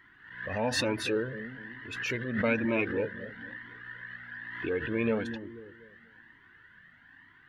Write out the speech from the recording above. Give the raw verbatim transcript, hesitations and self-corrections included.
The hall sensor is triggered by the magnet. The Arduino is